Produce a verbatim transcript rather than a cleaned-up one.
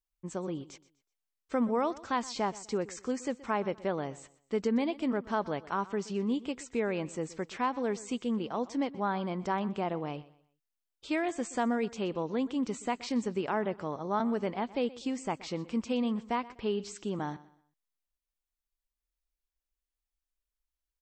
elite. From world-class chefs to exclusive private villas, the Dominican Republic offers unique experiences for travelers seeking the ultimate wine and dine getaway. Here is a summary table linking to sections of the article along with an F A Q section containing fact page schema.